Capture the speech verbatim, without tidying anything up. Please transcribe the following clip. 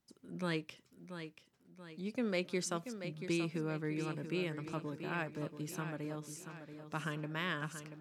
like, like, like you can make yourself can make be yourself whoever you want to be in the public eye, but be somebody else behind a mask.